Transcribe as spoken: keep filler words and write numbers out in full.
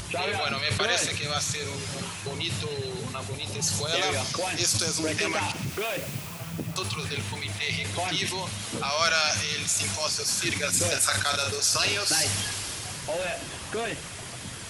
Y bueno, me parece que va a ser un, un bonito, una bonita escuela. Esto es un tema nosotros del comité ejecutivo. Ahora el simposio Sirgas se saca cada dos años.